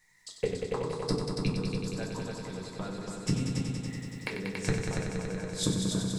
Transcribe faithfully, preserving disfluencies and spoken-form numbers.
el corto y las tareas que los padres tienen que vencer para lograr sus sueños.